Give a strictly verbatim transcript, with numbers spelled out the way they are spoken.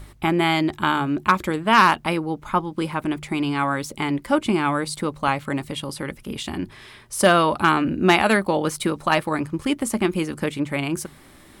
And then um, after that, I will probably have enough training hours and coaching hours to apply for an official certification. So um, my other goal was to apply for and complete the second phase of coaching training. So